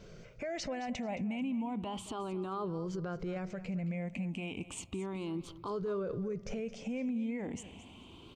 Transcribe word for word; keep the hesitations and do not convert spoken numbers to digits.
Harris went on to write many more best-selling novels about the African American gay experience, although it would take him years